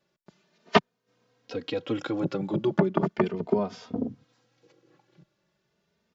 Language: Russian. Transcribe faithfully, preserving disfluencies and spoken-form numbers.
так я только в этом году пойду в первый класс